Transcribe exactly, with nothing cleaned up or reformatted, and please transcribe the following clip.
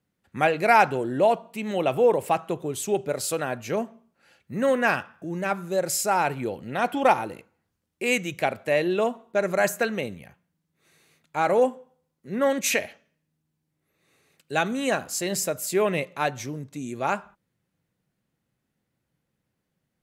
malgrado l'ottimo lavoro fatto col suo personaggio, non ha un avversario naturale e di cartello per WrestleMania. A Raw non c'è. La mia sensazione aggiuntiva